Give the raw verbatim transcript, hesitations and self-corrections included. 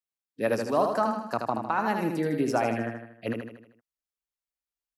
Let us welcome Kapampangan interior designer and